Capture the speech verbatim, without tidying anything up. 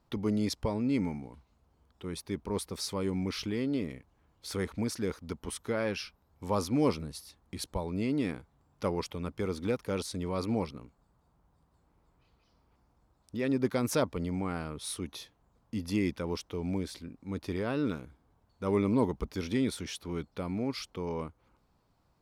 бы неисполнимому. То есть ты просто в своем мышлении, в своих мыслях допускаешь возможность исполнения того, что на первый взгляд кажется невозможным. Я не до конца понимаю суть идеи того, что мысль материальна. Довольно много подтверждений существует тому, что